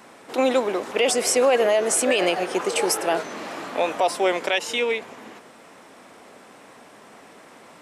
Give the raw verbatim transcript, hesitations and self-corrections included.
Не люблю. Прежде всего, это, наверное, семейные какие-то чувства. Он по-своему красивый.